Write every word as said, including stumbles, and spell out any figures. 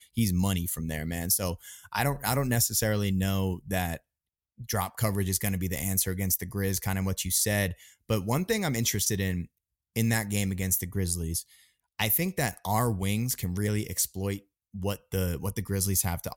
he's money from there, man. So I don't, I don't necessarily know that drop coverage is going to be the answer against the Grizz, kind of what you said. But one thing I'm interested in, in that game against the Grizzlies, I think that our wings can really exploit what the, what the Grizzlies have to